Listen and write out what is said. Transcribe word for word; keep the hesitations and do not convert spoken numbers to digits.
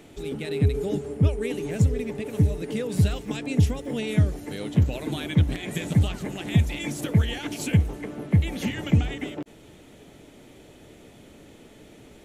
Getting an goal. Not really. He hasn't really been picking up a lot of the kills. Zelf might be in trouble here. B O G bottom lane, it depends. There's a flash from the hands. Instant reaction. Inhuman, maybe.